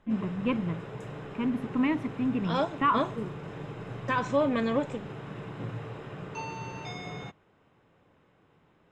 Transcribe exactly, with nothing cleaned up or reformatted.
جدا جدا. كان ب ستمية وستين جنيه اه بتاع اه اطفال. بتاع اطفال، ما انا رحت